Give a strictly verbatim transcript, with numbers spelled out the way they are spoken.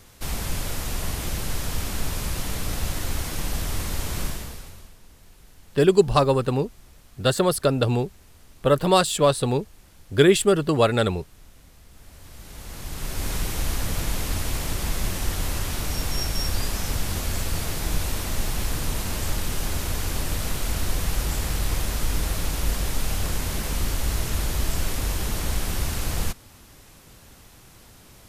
తెలుగు భాగవతము దశమ స్కంధము ప్రథమాశ్వాసము గ్రీష్మఋతు వర్ణనము.